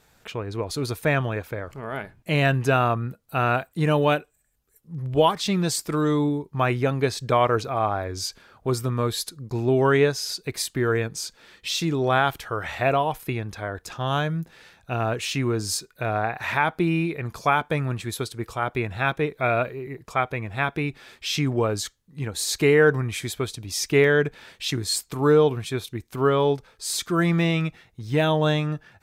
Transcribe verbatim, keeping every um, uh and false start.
actually as well. So it was a family affair. All right. And um, uh, you know what? Watching this through my youngest daughter's eyes was the most glorious experience. She laughed her head off the entire time. Uh, she was uh, happy and clapping when she was supposed to be clappy and happy, uh, clapping and happy. She was, you know, scared when she was supposed to be scared. She was thrilled when she was supposed to be thrilled, screaming, yelling,